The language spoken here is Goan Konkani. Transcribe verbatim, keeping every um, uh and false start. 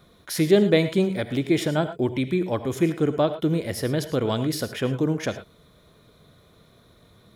ऑक्सिजन बँकिंग ऍप्लिकेशनाक ओटीपी ऑटोफिल करपाक तुमी एसएमएस परवानगी सक्षम करूंक शक